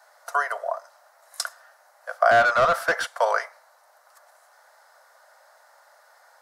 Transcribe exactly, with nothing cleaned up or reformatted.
three to one. If I add another fixed pulley,